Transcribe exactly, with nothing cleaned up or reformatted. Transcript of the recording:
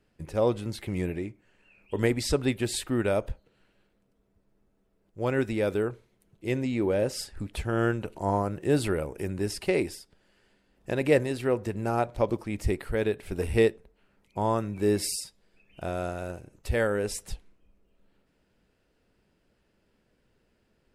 intelligence community, or maybe somebody just screwed up, one or the other, in the U S who turned on Israel in this case. And again, Israel did not publicly take credit for the hit on this uh, terrorist.